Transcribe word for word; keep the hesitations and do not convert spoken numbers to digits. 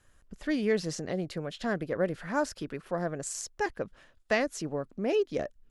But three years isn't any too much time to get ready for housekeeping before having a speck of fancy work made yet.